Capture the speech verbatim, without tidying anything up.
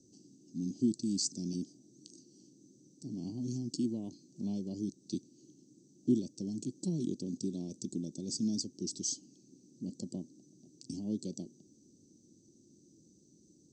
mun hytistä, niin tämä on ihan kiva laivahytti. Yllättävänkin kaiuton tila, että kyllä tällä sinänsä pystyisi vaikkapa ihan oikeata